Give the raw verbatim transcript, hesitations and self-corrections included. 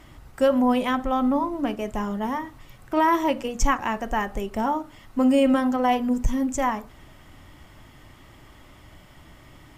cứ môi áp lo nông mấy cái tàu ra Kla hay cái chắc à cái ta tây cao mà người mang cái lại nụ than chạy